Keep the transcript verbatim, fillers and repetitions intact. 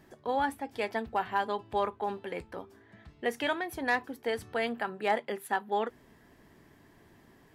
o hasta que hayan cuajado por completo. Les quiero mencionar que ustedes pueden cambiar el sabor